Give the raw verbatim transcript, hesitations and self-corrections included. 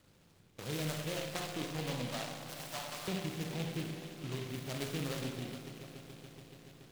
Rien à faire, passe au fond dans mon bar. Qu'est-ce qui fait compter? L'autre dit, ça me fait me la